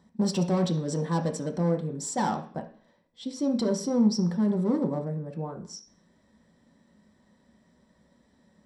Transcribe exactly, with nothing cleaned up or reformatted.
Mister Thornton was in habits of authority himself, but she seemed to assume some kind of rule over him at once.